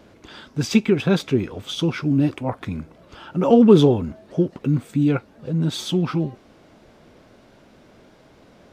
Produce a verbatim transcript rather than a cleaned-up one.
The Secret History of Social Networking, and Always On, Hope and Fear in the Social